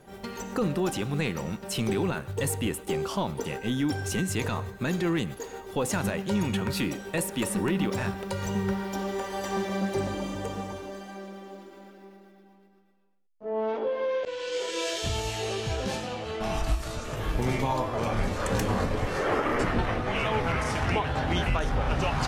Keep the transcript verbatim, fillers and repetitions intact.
更多节目内容，请浏览 s b s 点 com 点 a u 闲斜杠 Mandarin， 或下载应用程序 S B S Radio App。